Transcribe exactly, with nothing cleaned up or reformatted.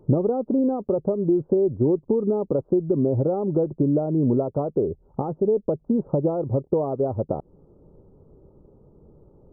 નવરાત્રિના પ્રથમ દિવસે જોધપુરના પ્રસિદ્ધ મહેરામગઢ કિલ્લાની મુલાકાતે આશરે પચીસ હજાર ભક્તો આવ્યા હતા.